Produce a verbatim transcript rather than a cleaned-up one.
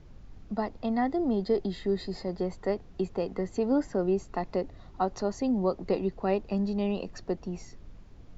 But another major issue she suggested is that the civil service started outsourcing work that required engineering expertise